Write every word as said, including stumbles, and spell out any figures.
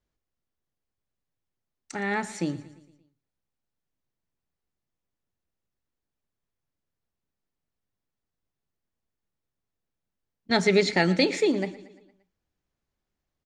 Ah, sim. Não, cerveja de casa não tem fim, né?